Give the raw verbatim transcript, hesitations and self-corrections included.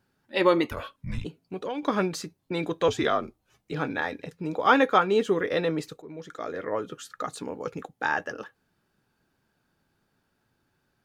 Ei voi mitään. Niin. Mutta onkohan sitten niinku tosiaan ihan näin, että niinku ainakaan niin suuri enemmistö kuin musikaalien roolituksesta katsomalla voisi niinku päätellä?